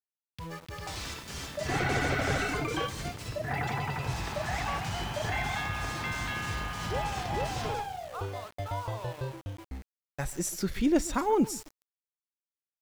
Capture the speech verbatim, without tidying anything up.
Das ist zu viele Sounds.